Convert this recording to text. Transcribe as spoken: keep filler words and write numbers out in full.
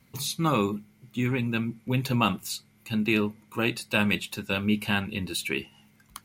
Snow during the winter months can deal great damage to the mikan industry.